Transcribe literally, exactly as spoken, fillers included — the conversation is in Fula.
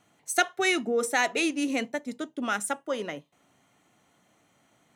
sappo e goo sa ɓeydi hen tati tottuma sappo e nayyi